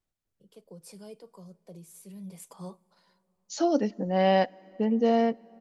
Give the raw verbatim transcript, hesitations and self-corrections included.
結構違いとかあったりするんですか？そうですね。全然